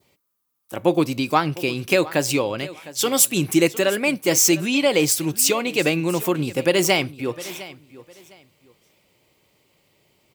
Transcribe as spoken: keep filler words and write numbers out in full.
tra poco ti dico anche in che occasione, sono spinti letteralmente a seguire le istruzioni che vengono fornite. Per esempio,